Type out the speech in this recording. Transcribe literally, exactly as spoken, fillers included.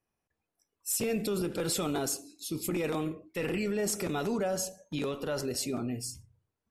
Cientos de personas sufrieron terribles quemaduras y otras lesiones.